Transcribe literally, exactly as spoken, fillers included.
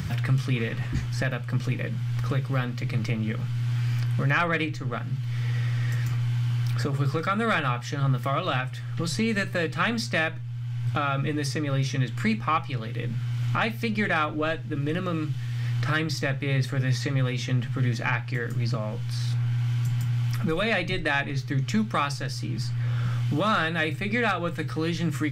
Completed. Setup completed. Click Run to continue. We're now ready to run. So if we click on the Run option on the far left, we'll see that the time step um, in the simulation is pre-populated. I figured out what the minimum time step is for this simulation to produce accurate results. The way I did that is through two processes. One, I figured out what the collision frequency